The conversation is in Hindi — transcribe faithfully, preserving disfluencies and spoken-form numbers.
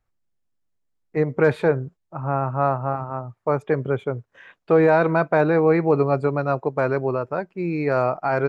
इम्प्रेशन। हाँ हाँ हाँ हाँ, फर्स्ट इम्प्रेशन। तो यार मैं पहले वही बोलूंगा जो मैंने आपको पहले बोला था कि